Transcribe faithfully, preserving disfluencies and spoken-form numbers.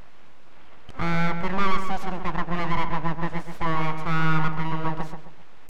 Per me è sempre proprio una vera e propria professione, cioè